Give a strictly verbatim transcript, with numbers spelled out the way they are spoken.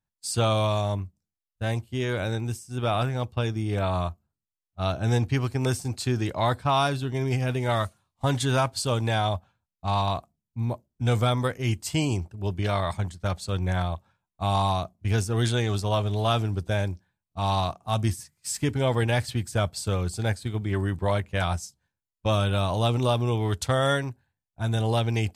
So, um, thank you. And then this is about, I think I'll play the, uh, uh, and then people can listen to the archives. We're going to be hitting our hundredth episode now. Uh, m- November eighteenth will be our hundredth episode now. Uh, because originally it was eleven eleven, but then, uh, I'll be skipping over next week's episode. So next week will be a rebroadcast, but, uh, eleven eleven will return. And then eleven eighteen